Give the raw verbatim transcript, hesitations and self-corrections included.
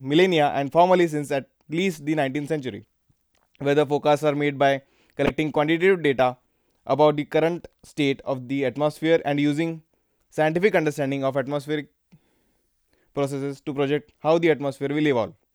millennia and formally since at least the nineteenth century. Weather forecasts are made by collecting quantitative data about the current state of the atmosphere and using scientific understanding of atmospheric processes to project how the atmosphere will evolve.